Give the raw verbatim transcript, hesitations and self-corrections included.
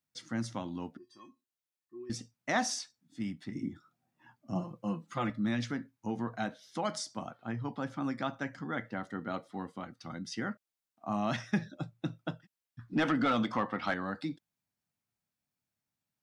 Francois Lopateau, who is S V P uh, of Product Management over at ThoughtSpot. I hope I finally got that correct after about four or five times here. Uh, never good on the corporate hierarchy.